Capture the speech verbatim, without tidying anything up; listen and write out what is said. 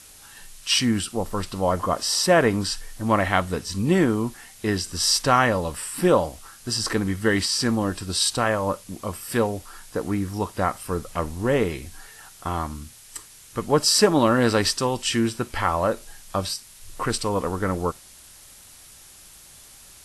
choose, well, first of all, I've got settings, and what I have that's new is the style of fill. This is going to be very similar to the style of fill that we've looked at for array. Um, but what's similar is I still choose the palette of crystal that we're going to work